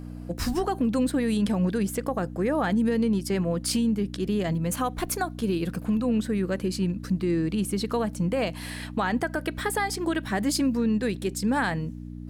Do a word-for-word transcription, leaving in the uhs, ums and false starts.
부부가 공동 소유인 경우도 있을 것 같고요. 아니면은 이제 뭐 지인들끼리 아니면 사업 파트너끼리 이렇게 공동 소유가 되신 분들이 있으실 것 같은데 뭐 안타깝게 파산 신고를 받으신 분도 있겠지만